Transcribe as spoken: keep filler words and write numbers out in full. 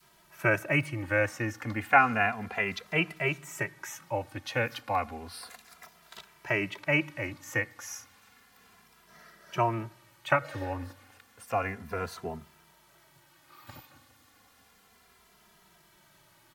First eighteen verses can be found there on page eight eighty-six of the Church Bibles. Page eight eighty-six. John chapter one, starting at verse one.